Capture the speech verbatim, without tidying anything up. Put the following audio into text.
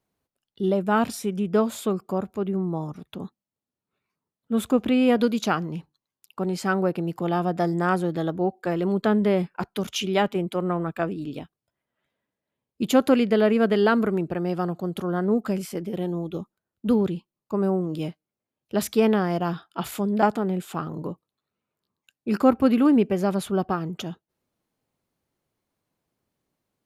Levarsi di dosso il corpo di un morto. Lo scoprì a dodici anni, con il sangue che mi colava dal naso e dalla bocca e le mutande attorcigliate intorno a una caviglia. I ciottoli della riva del Lambro mi premevano contro la nuca e il sedere nudo, duri come unghie. La schiena era affondata nel fango. Il corpo di lui mi pesava sulla pancia.